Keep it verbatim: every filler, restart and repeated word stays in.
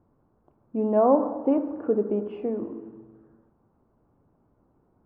You know this could be true.